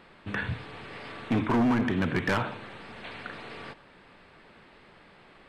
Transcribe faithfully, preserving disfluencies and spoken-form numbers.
improvement in बेटा